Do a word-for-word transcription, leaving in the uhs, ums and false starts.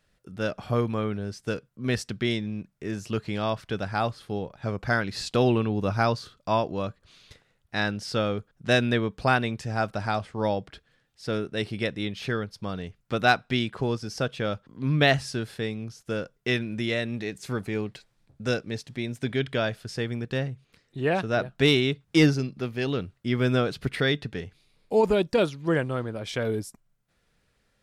the homeowners that Mister Bean is looking after the house for have apparently stolen all the house artwork. And so then they were planning to have the house robbed so that they could get the insurance money. But that bee causes such a mess of things that in the end it's revealed that Mister Bean's the good guy for saving the day. Yeah. So that yeah. bee isn't the villain, even though it's portrayed to be. Although it does really annoy me that show is